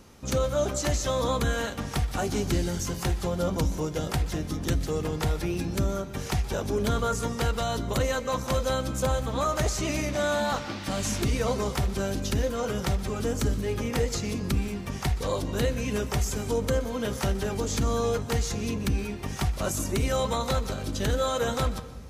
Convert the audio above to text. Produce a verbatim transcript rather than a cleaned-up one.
جلو چشامه اگه یه لحظه فکر کنم با خودم که دیگه تو رو نبینم گمونم از اون به بعد باید با خودم تنها بشینم. پس بیا با هم در کنار هم گل زندگی بچینیم تا بمیره قصه و بمونه خنده و شاد بشینیم. پس بیا با هم در کنار هم